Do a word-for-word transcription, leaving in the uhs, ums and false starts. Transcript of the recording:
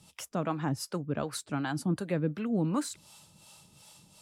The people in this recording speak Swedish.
av de här stora ostronen som tog över blåmus.